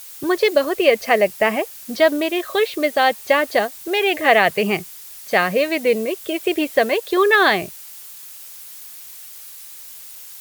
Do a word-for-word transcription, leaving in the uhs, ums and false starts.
मुझे बहुत ही अच्छा लगता है जब मेरे खुशमिजाज चाचा मेरे घर आते हैं, चाहे वे दिन में किसी भी समय क्यों न आएं।